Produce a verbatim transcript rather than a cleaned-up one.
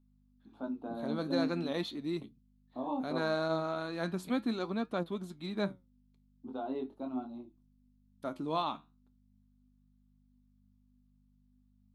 فانت خلي بالك، دي اغاني العشق دي. اه انا طبعا. يعني انت سمعت الاغنيه بتاعت ويجز الجديده بتاع ايه؟ بتتكلم عن ايه؟ بتاعت الوعد؟